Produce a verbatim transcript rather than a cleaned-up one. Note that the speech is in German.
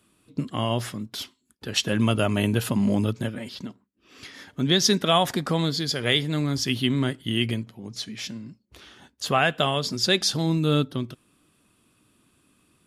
auf und der stellen wir da am Ende vom Monat eine Rechnung. Und wir sind draufgekommen, dass diese Rechnungen sich immer irgendwo zwischen zweitausendsechshundert und